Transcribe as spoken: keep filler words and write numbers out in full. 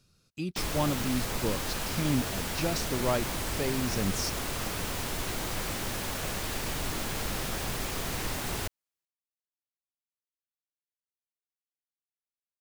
Each one of these books came at just the right phase and stage.